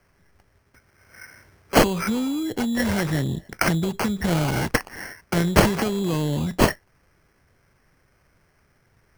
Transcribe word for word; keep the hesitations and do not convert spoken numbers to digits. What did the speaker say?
For who in the heaven can be compared unto the Lord?